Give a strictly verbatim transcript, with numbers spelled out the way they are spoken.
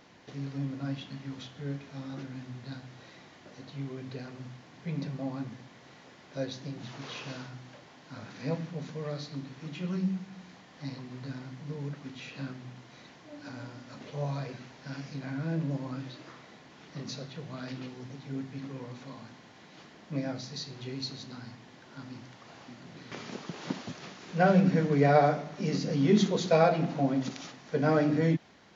the illumination of your Spirit, Father, and uh, that you would um, bring to mind those things which uh, are helpful for us individually, and uh, Lord, which um, uh, apply uh, in our own lives in such a way, Lord, that you would be glorified. We ask this in Jesus' name. Amen. Knowing who we are is a useful starting point for knowing who